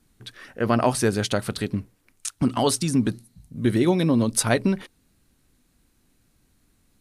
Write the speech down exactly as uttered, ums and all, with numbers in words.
äh, waren auch sehr, sehr stark vertreten. Und aus diesen Be- Bewegungen und, und Zeiten